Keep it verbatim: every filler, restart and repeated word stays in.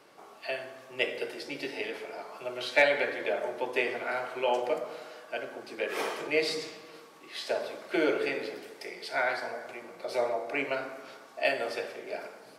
En nee, dat is niet het hele verhaal. En dan waarschijnlijk bent u daar ook wel tegen aangelopen. En dan komt u bij de internist. Die stelt u keurig in. Dan zegt u T S H is dan al prima. Dat is dan al prima. En dan zegt u ja,